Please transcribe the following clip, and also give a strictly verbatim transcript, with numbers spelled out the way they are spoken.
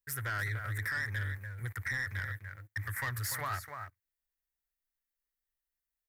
Here's the value of the current node with the parent node and performs a swap